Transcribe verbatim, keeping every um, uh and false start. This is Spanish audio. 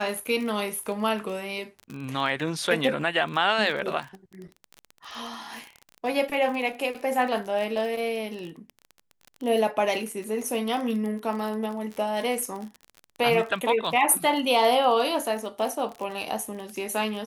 Es que no es como algo de... No era un sueño, era una llamada de verdad. Ay, oye, pero mira que pues hablando de lo del, lo de la parálisis del sueño, a mí nunca más me ha vuelto a dar eso. A mí Pero creo que tampoco. hasta el día de hoy, o sea, eso pasó ponle, hace unos diez años,